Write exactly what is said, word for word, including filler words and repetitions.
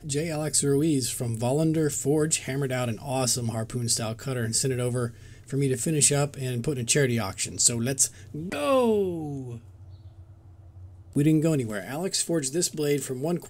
J. Alex Ruiz from Volander Forge hammered out an awesome harpoon style cutter and sent it over for me to finish up and put in a charity auction. So let's go! We didn't go anywhere. Alex forged this blade from one